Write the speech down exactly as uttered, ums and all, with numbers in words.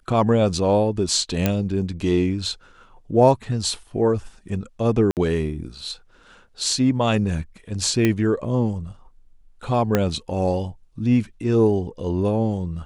Comrades all that stand and gaze, walk henceforth in other ways. See my neck and save your own. Comrades all, leave ill alone.